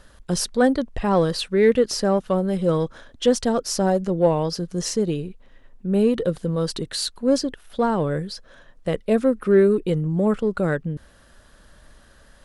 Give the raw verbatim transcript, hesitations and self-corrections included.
A splendid palace reared itself on the hill just outside the walls of the city, made of the most exquisite flowers that ever grew in mortal garden.